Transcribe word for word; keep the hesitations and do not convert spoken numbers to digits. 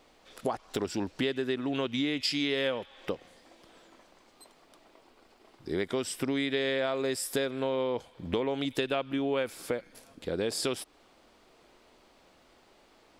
quattro sul piede dell'uno, dieci e otto. Deve costruire all'esterno Dolomite W F, che adesso